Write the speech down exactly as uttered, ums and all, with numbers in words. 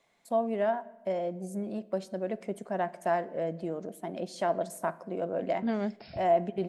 Sawyer e, dizinin ilk başında böyle kötü karakter e, diyoruz. Hani eşyaları saklıyor böyle. Evet. E, birileri